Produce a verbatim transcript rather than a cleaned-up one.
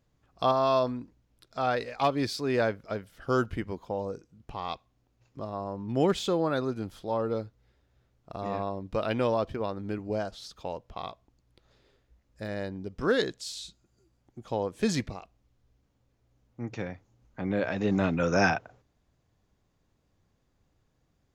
Um, I obviously I've I've heard people call it pop, um, more so when I lived in Florida. Um, yeah. But I know a lot of people out in the Midwest call it pop, and the Brits call it fizzy pop. Okay, I know I did not know that.